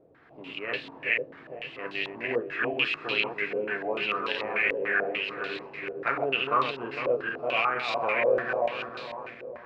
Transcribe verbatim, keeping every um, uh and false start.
Yes, and the new George Clinton wasn't there. I'm going to bump this up to five stars.